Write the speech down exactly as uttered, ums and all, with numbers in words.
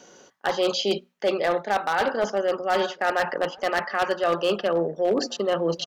A gente tem, é um trabalho que nós fazemos lá, a gente fica na, vai ficar na casa de alguém que é o host, né, host